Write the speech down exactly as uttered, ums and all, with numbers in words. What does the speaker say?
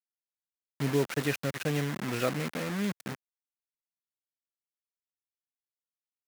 Nie było przecież naruszeniem żadnej tajemnicy.